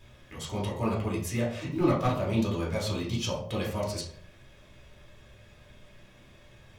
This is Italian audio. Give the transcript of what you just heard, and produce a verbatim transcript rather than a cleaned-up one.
Lo scontro con la polizia in un appartamento dove verso le diciotto le forze